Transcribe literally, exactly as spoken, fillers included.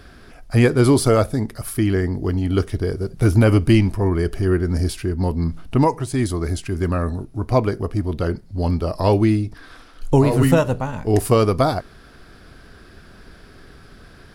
And yet there's also, I think, a feeling when you look at it that there's never been probably a period in the history of modern democracies or the history of the American Republic where people don't wonder, are we... Or are even we, further back. Or further back.